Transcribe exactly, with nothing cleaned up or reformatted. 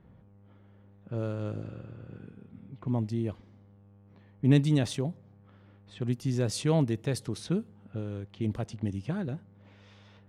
euh, comment dire, une indignation sur l'utilisation des tests osseux, euh, qui est une pratique médicale, hein,